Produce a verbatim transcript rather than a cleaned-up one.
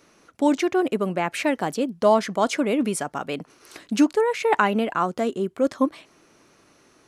পর্যটন এবং ব্যবসার কাজে দশ বছরের ভিসা পাবেন। যুক্তরাষ্ট্রের আইনের আওতায় এই প্রথম